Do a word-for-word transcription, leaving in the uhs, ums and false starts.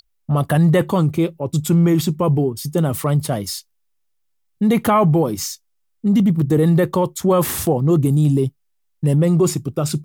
maka ndekọ nke ọtụtụ mmeri Super Bowl site na franchise. Ndị Cowboys, ndị bipụtara ndekọ twelve four n'oge niile, na-eme ngosipụta Super